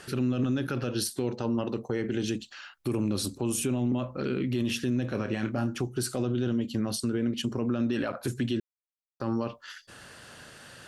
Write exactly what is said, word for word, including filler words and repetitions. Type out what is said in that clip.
yatırımlarını ne kadar riskli ortamlarda koyabilecek durumdasın? Pozisyon alma e, genişliğin ne kadar? Yani ben çok risk alabilirim Ekin. Aslında benim için problem değil. Aktif bir gelir var.